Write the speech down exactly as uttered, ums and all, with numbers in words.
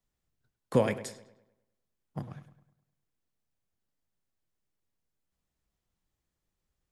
correct, en vrai.